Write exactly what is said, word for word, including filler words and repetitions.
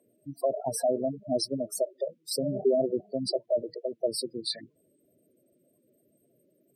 for asylum has been accepted, saying they are victims of political persecution.